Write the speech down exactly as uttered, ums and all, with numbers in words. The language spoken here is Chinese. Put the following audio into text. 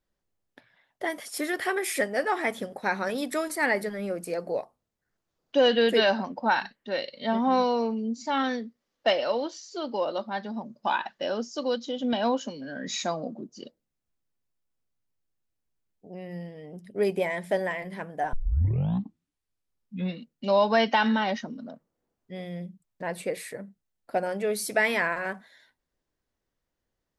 但其实他们审的倒还挺快，好像一周下来就能有结果。最，对对对，很快，对。然嗯，后像北欧四国的话就很快，北欧四国其实没有什么人生，我估计。嗯，瑞典、芬兰他们的，嗯，挪威、丹麦什么的。嗯，那确实，可能就是西班牙，